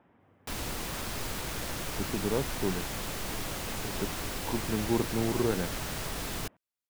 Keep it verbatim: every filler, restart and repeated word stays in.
Ты что, дурак, что ли? Это крупный город на Урале.